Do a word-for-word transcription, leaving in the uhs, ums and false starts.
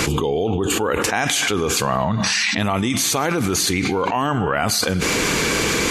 of gold, which were attached to the throne, and on each side of the seat were armrests, and